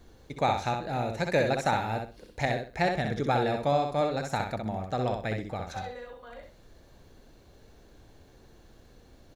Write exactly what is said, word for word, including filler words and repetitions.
ดีกว่าครับเอ่อถ้าเกิดรักษาแพทย์แพทย์แผนปัจจุบันแล้วก็ก็รักษากับหมอตลอดไปดีกว่าครับ